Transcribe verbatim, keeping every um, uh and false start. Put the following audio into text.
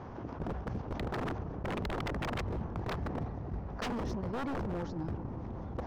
Конечно, верить можно.